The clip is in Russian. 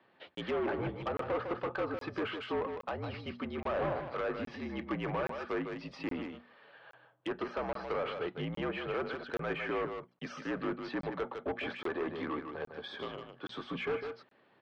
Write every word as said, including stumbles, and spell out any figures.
И они, она просто показывает себе, что они их не понимают. Родители не понимают своих детей. И это самое страшное. И мне очень нравится, как она еще исследует тему, как общество реагирует на это все. То есть случается